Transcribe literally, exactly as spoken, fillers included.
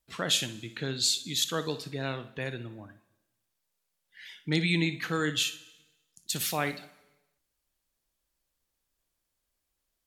depression because you struggle to get out of bed in the morning. Maybe you need courage to fight